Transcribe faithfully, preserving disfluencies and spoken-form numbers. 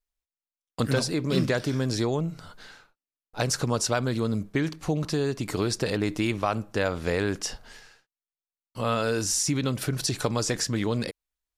Und genau. das eben in der Dimension, eins Komma zwei Millionen Bildpunkte, die größte L E D-Wand der Welt, äh, siebenundfünfzig Komma sechs Millionen